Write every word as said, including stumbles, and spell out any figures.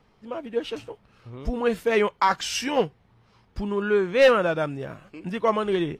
Ma vie de recherche non. Mm-hmm. Pour moi faire une action pour nous lever mandat d'amener. Mm-hmm. Me dit comment relé.